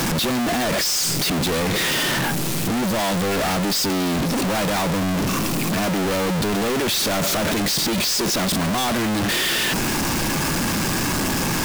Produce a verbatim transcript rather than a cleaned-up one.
Gen X, T J, Revolver, obviously, White Album, Abbey Road, their later stuff, I think, speaks, it sounds more modern.